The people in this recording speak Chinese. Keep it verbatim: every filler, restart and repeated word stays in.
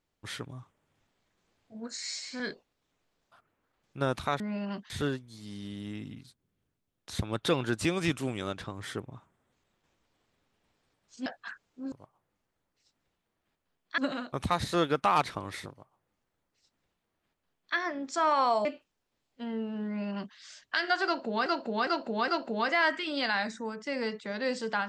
不是吗？不是。那它嗯，是以什么政治经济著名的城市吗？是。嗯，那它是个大城市吗？按照嗯，按照这个国、这个国、这个国、这个国家的定义来说，这个绝对是大